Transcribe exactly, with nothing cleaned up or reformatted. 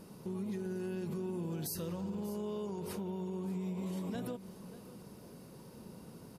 گل سراپویی